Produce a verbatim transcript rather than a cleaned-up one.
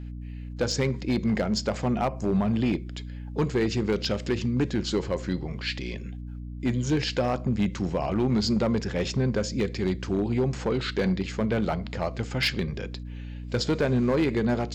Das hängt eben ganz davon ab, wo man lebt und welche wirtschaftlichen Mittel zur Verfügung stehen. Inselstaaten wie Tuvalu müssen damit rechnen, dass ihr Territorium vollständig von der Landkarte verschwindet. Das wird eine neue Generation